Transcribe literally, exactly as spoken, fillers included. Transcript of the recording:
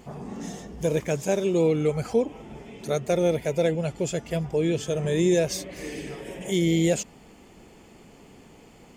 de rescatar lo, lo mejor, tratar de rescatar algunas cosas que han podido ser medidas y